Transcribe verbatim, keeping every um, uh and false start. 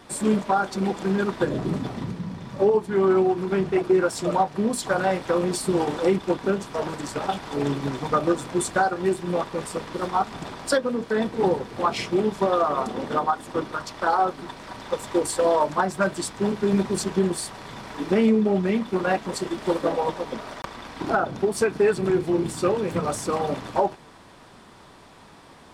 um empate no primeiro tempo. Houve, eu, no meu entender, assim, uma busca, né? Então isso é importante valorizar. Os jogadores buscaram mesmo numa condição do gramado. Segundo tempo, com a chuva, o gramado ficou praticado, ficou só mais na disputa e não conseguimos, em nenhum momento, né, conseguir colocar a bola para dentro. Ah, com certeza uma evolução em relação ao